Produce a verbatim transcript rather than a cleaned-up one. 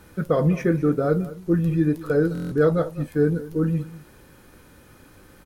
Présenté par Michel Dodane, Olivier Destrez, Bernard Tiphaine, Olivier